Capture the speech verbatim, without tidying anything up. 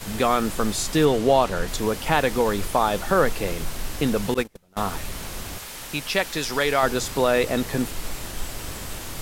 gone from still water to a Category five hurricane in the blink of an eye. He checked his radar display and confirmed